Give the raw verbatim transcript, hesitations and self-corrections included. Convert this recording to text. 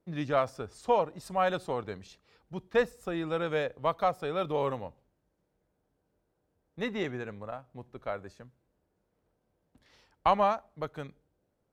ricası. Sor, İsmail'e sor demiş. Bu test sayıları ve vaka sayıları doğru mu? Ne diyebilirim buna Mutlu kardeşim? Ama bakın